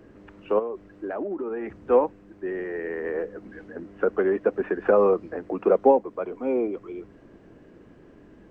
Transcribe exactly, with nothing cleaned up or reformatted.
Yo laburo de esto, de, de ser periodista especializado en cultura pop, en varios medios, medios